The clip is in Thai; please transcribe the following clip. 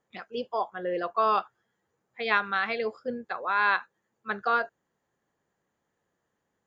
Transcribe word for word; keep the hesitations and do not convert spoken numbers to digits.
แบบรีบออกมาเลย แล้วก็พยายามมาให้เร็วขึ้น แต่ว่ามันก็